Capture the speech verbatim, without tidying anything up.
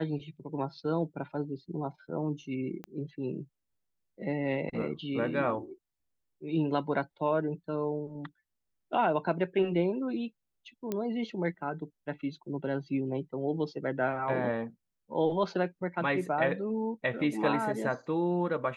linguagens de programação para fazer simulação de, enfim, é, de, Legal. em laboratório. Então, ah, eu acabei aprendendo e, tipo, não existe um mercado para físico no Brasil, né? Então, ou você vai dar aula, é, ou você vai para o mercado mas privado. É, é física licenciatura, áreas.